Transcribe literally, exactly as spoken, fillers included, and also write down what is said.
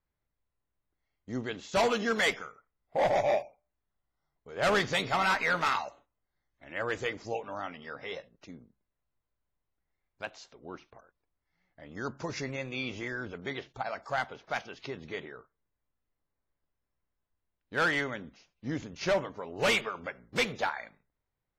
You've insulted your maker. Ho, ho, ho. With everything coming out your mouth. And everything floating around in your head, too. That's the worst part. And you're pushing in these ears the biggest pile of crap as fast as kids get here. You're even using children for labor, but big time.